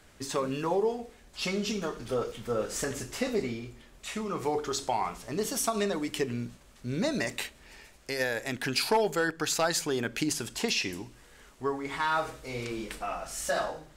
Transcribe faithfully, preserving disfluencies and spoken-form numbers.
So nodal, changing the, the, the sensitivity to an evoked response. And this is something that we can mimic uh, and control very precisely in a piece of tissue where we have a uh, cell